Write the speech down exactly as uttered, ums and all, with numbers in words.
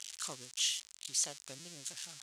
Coleridge, he sat bending over her.